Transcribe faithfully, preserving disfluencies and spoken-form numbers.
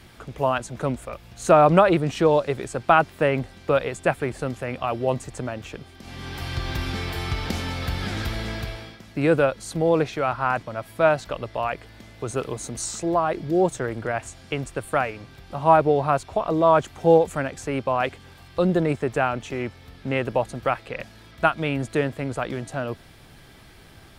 compliance and comfort. So I'm not even sure if it's a bad thing, but it's definitely something I wanted to mention. The other small issue I had when I first got the bike was that there was some slight water ingress into the frame. The Highball has quite a large port for an X C bike underneath the down tube near the bottom bracket. That means doing things like your internal